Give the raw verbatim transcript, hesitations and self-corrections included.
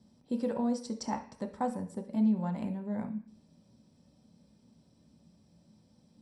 He could always detect the presence of anyone in a room.